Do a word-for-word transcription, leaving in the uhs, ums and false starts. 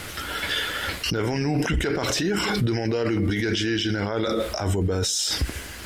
N'avons-nous plus qu'à partir ? demanda le brigadier général à voix basse.